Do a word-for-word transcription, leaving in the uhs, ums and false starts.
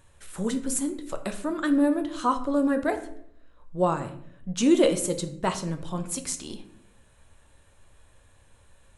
forty percent for Ephraim, I murmured, half below my breath. Why, Judah is said to batten upon sixty.